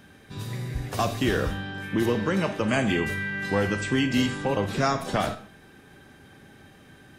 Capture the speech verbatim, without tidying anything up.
Up here, we will bring up the menu, where the three D photo CapCut.